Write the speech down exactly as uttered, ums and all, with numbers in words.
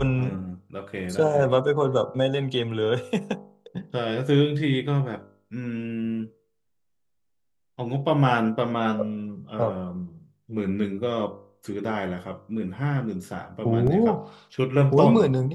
คุณอืมโอเคได้ ใช่ว่าเป็นคนแบบไม่เล่นเกมเลย ใช่ก็ซื้อบางทีก็แบบอืมเอางบประมาณประมาณเอ่อครับหมื่นหนึ่งก็ซื้อได้แล้วครับหมื่นห้าหมื่นสามประโอ้มาณเนี้ยครับชุดเริ่มต้น โหหมื่นหนึ่ง